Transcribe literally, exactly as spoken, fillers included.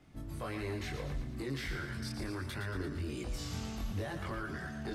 financial, insurance, and retirement needs. That partner is